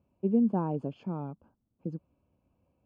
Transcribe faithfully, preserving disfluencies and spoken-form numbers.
Raven's eyes are sharp. His